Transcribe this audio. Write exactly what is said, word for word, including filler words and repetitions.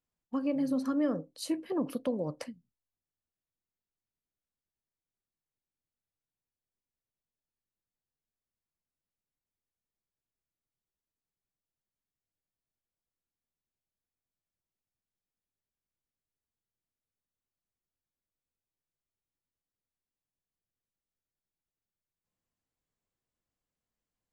확인해서 사면 실패는 없었던 것 같아.